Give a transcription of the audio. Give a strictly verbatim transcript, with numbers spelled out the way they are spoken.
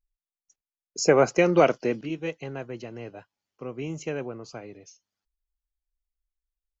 Sebastián Duarte vive en Avellaneda, provincia de Buenos Aires.